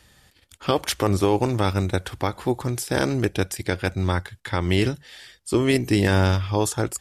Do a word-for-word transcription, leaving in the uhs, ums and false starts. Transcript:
Hauptsponsoren waren der Tobacco-Konzern mit der Zigarettenmarke Camel sowie der Haushaltskonzern